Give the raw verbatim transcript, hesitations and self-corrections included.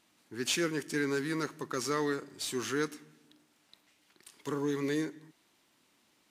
В вечірніх теленовинах показали сюжет проривний